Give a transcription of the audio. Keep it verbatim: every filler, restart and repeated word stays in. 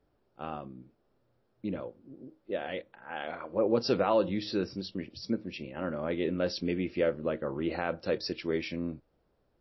Um, you know, yeah, I, I, what, what's a valid use of the Smith machine? I don't know. I get, unless maybe if you have like a rehab type situation,